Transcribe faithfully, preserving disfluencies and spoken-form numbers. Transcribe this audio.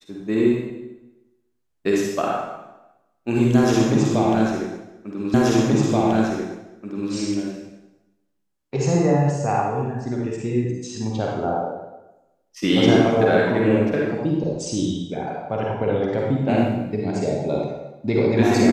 de spa, un gimnasio, un gimnasio, un gimnasio, un gimnasio, un gimnasio. Esa idea está buena, sino que es que es mucha plata. O sea, Sí, para ¿será que recuperar el mucha? capital, sí, claro, para recuperar el capital, Mm, demasiada plata. Digo, demasiado.